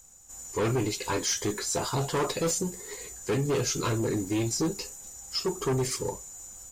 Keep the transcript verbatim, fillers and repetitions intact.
Wollen wir nicht ein Stück Sachertorte essen, wenn wir schon einmal in Wien sind? Schlug Toni vor.